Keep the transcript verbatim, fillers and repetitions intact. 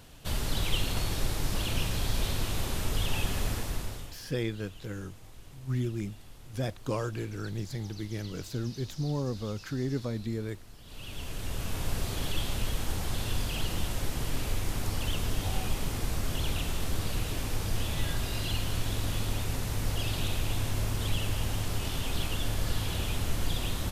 Say that they're really that guarded or anything to begin with. They're, it's more of a creative idea that